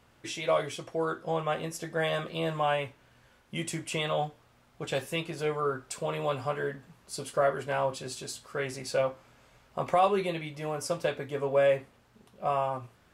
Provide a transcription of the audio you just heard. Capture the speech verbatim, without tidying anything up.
Appreciate all your support on my Instagram and my YouTube channel, which I think is over twenty-one hundred subscribers now, which is just crazy. So I'm probably going to be doing some type of giveaway. Uh,